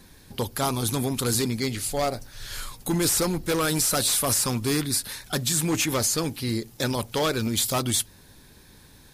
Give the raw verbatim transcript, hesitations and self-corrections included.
tocar, nós não vamos trazer ninguém de fora. Começamos pela insatisfação deles, a desmotivação que é notória no estado